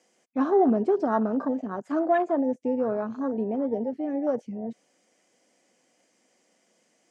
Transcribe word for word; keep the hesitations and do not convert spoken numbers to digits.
然后我们就走到门口，想要参观一下那个 studio，然后里面的人就非常热情的